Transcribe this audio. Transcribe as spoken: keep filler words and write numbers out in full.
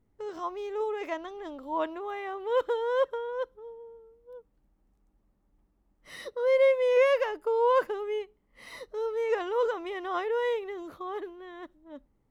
คือเขามีลูกด้วยกันตั้งหนึ่งคนด้วยอะมึงไม่ได้มีแค่กับกูคือมีคือมีกับลูกกับเมียน้อยด้วยอีกหนึ่งคนนะ